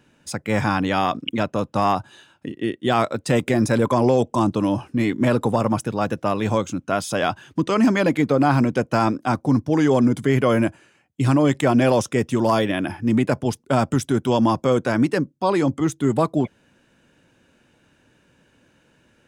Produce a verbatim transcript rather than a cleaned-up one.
kehään ja, ja, tota, ja Jake Gensel, joka on loukkaantunut, niin melko varmasti laitetaan lihoiksi nyt tässä. Ja, mutta on ihan mielenkiintoinen nähdä nyt, että kun Pulju on nyt vihdoin ihan oikea nelosketjulainen, niin mitä pystyy tuomaan pöytään ja miten paljon pystyy vakuuttamaan